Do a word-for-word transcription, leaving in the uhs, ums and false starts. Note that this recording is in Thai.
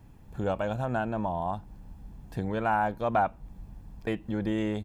เผื่อไปก็เท่านั้นนะหมอถึงเวลาก็แบบติดอยู่ดี